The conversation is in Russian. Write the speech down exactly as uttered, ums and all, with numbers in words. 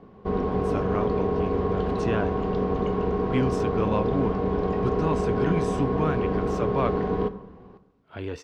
Царапал ее ногтями, бился головой, пытался грызть зубами, как собака. А я